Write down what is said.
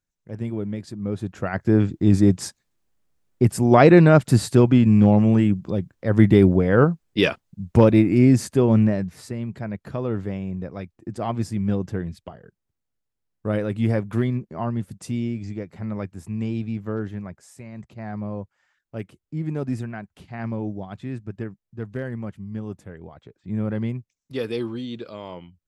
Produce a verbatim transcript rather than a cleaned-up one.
I think what makes it most attractive is it's it's light enough to still be normally like everyday wear. Yeah. But it is still in that same kind of color vein that like it's obviously military inspired. Right? Like you have green army fatigues, you got kind of like this navy version, like sand camo. Like even though these are not camo watches, but they're they're very much military watches. You know what I mean? Yeah, they read um